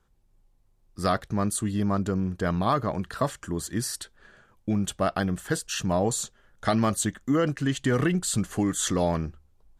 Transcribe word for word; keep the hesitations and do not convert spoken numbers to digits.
Sagt man zu jemandem, der mager und kraftlos ist, und bei einem Festschmaus kann man sich ordentlich die Ringsen voll slauen,